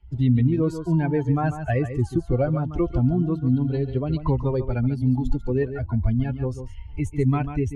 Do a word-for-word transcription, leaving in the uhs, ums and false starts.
Bienvenidos una vez más a este su programa Trotamundos. Mi nombre es Giovanni Córdoba y para mí es un gusto poder acompañarlos este martes